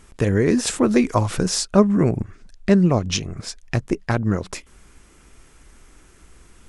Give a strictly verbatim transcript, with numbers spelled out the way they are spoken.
There is for the office a room and lodgings at the Admiralty.